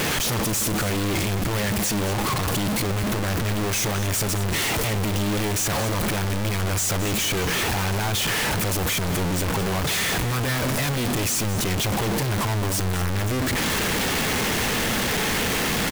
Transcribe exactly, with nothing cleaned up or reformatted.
statisztikai ilyen projekciók, akik megpróbált megjósolni a szezon eddigi része alapján, hogy milyen lesz a végső állás, hát azok sem túl bizakodóak. Na de említés szintjén, csak hogy tényleg hangozzon a nevük,